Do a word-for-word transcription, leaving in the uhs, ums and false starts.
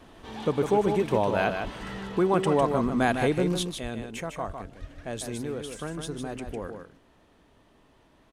But before we get to all that, we want to welcome Matt Havens and Chuck Arkin as the newest Friends of the Magic Word.